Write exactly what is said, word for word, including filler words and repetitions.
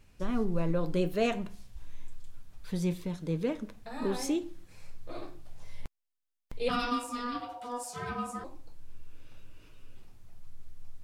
Hein, ou alors des verbes. On faisait faire des verbes ah, aussi. Ouais. Et